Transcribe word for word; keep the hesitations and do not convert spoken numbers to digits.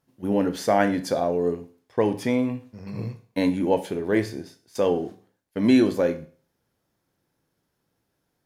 we want to assign you to our pro team, mm-hmm. and you off to the races. So for me, it was like,